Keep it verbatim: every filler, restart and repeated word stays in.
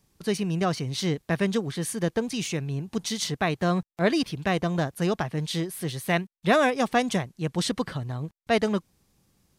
最新民调显示，百分之五十四的登记选民不支持拜登，而力挺拜登的则有百分之四十三。然而，要翻转也不是不可能。拜登的